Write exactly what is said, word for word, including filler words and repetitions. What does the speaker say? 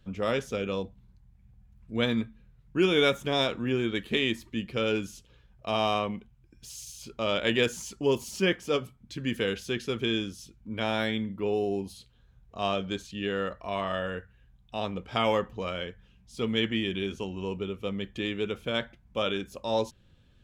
Draisaitl, when really that's not really the case, because um, uh, I guess, well, six of, to be fair, six of his nine goals uh, this year are on the power play. So maybe it is a little bit of a McDavid effect, but it's also